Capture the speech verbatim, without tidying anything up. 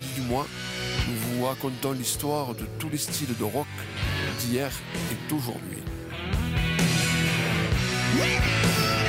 Du mois, nous vous racontons l'histoire de tous les styles de rock d'hier et d'aujourd'hui.